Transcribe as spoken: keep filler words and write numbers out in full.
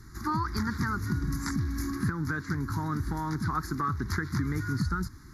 In the Philippines. Film veteran Colin Fong talks about the trick to making stunts.